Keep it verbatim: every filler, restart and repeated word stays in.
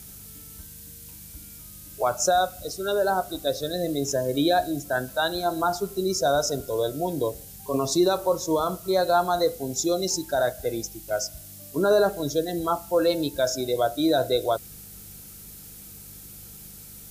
WhatsApp es una de las aplicaciones de mensajería instantánea más utilizadas en todo el mundo, conocida por su amplia gama de funciones y características. Una de las funciones más polémicas y debatidas de WhatsApp